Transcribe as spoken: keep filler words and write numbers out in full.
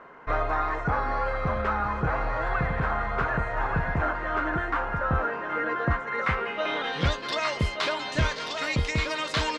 Look close, don't touch, Street King on school